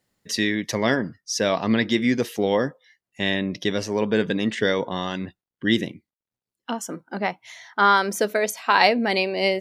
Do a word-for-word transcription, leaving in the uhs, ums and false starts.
to to learn. So I'm going to give you the floor and give us a little bit of an intro on breathing. Awesome. Okay. Um, so first, hi, my name is